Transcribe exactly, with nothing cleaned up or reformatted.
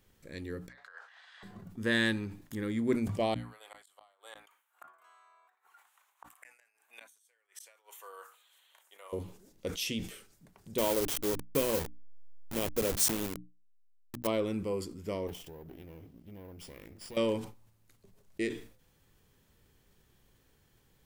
and you're a picker, then, you know, you wouldn't buy a really nice violin and then necessarily settle for, you know, a cheap dollar store bow. Not that I've seen violin bows at the dollar store, but you know, you know what I'm saying. So it